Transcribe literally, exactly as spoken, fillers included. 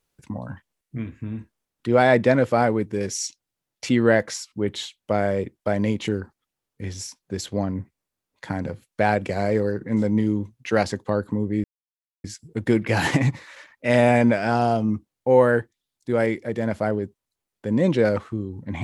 more? Mm-hmm. Do I identify with this T-Rex, which by by nature is this one kind of bad guy, or in the new Jurassic Park movie, he's a good guy, and um, or do I identify with the ninja who enhances